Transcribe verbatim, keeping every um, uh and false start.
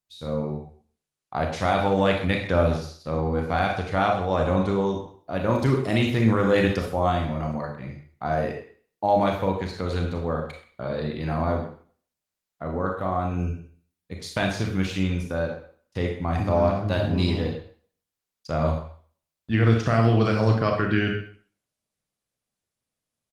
So I travel like Nick does. So if I have to travel, I don't do I don't do anything related to flying when I'm working. I all my focus goes into work. I, you know, I I work on expensive machines that take my thought that need it. So You gotta travel with a helicopter, dude.